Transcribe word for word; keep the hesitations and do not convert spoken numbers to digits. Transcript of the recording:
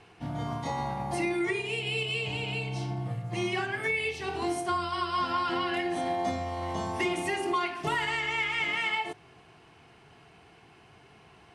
To reach the unreachable stars, this is my quest.